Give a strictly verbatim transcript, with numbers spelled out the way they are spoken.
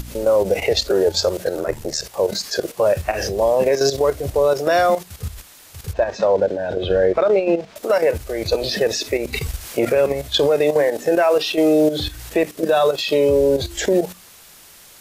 know the history of something like we're supposed to. But as long as it's working for us now, that's all that matters, right? But I mean, I'm not here to preach, I'm just here to speak. You feel me? So whether you're wearing ten dollar shoes, fifty dollar shoes, two